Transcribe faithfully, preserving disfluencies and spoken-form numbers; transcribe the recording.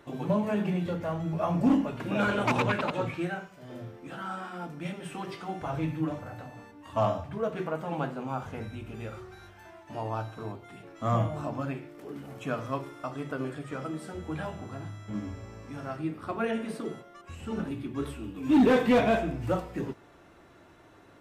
मगर गिनी तो ताम अंगूर पकी ना ना खबर तक बहुत खेरा यार बे में सोच के वो भागे दूड़ा पड़ता हूँ हाँ दूड़ा पे पड़ता हूँ मजमा खेल दी के लिए मवाद पर होती हाँ खबर है चाह आगे तब मैं चाह मिसन कोला होगा ना यार आगे खबर है कि सो सुन है कि बहुत सुन दो